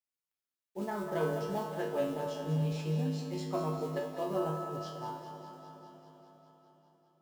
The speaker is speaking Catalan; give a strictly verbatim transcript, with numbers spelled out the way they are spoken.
Un altre ús molt freqüent dels fungicides és com a protector de la fusta.